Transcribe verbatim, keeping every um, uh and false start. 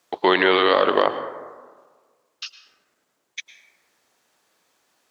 Çok oynuyordu galiba.